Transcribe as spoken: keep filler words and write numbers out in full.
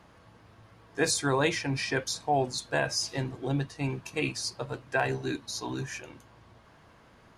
This relationships holds best in the limiting case of a dilute solution.